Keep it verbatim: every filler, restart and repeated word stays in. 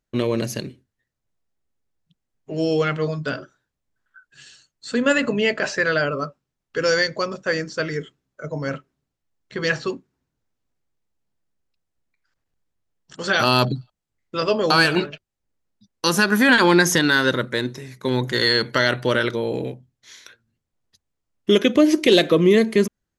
Una buena cena. Uh, buena pregunta. Soy más de comida casera, la verdad, pero de vez en cuando está bien salir a comer. ¿Qué opinas tú? O sea, Ah, las dos me a gustan, la ver, verdad. o sea, prefiero una buena cena de repente, como que pagar por algo. Lo que pasa es que la comida que es